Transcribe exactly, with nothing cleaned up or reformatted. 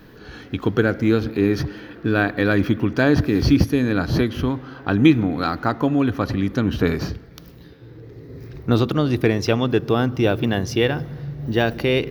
y cooperativas es la, las dificultades que existen en el acceso al mismo. Acá, ¿cómo le facilitan ustedes? Nosotros nos diferenciamos de toda entidad financiera, ya que